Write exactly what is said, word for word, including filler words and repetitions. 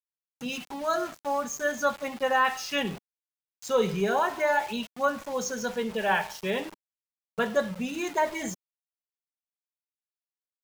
equal forces of interaction. So here there are equal forces of interaction, but the B that is